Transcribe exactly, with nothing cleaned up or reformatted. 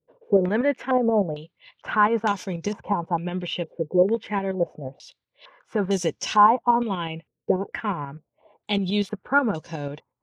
For limited time only, Ty is offering discounts on membership for Global Chatter listeners. So visit ty online dot com and use the promo code